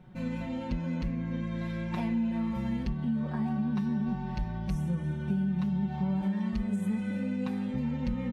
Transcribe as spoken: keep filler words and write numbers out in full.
Em nói yêu anh rồi tình qua rất nhanh.